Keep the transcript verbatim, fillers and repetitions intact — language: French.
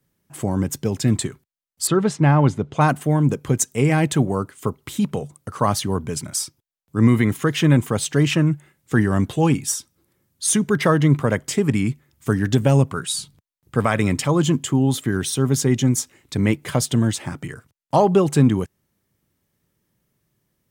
platform it's built into. ServiceNow is the platform that puts A I to work for people across your business, removing friction and frustration for your employees, supercharging productivity for your developers, providing intelligent tools for your service agents to make customers happier, all built into a